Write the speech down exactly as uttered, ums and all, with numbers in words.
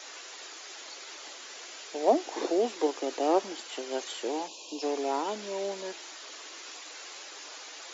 Вонг-Фу с благодарностью за все. Джулиани умер.